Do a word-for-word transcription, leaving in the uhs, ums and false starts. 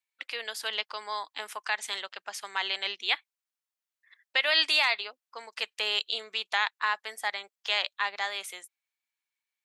porque uno suele como enfocarse en lo que pasó mal en el día. Pero el diario como que te invita a pensar en qué agradeces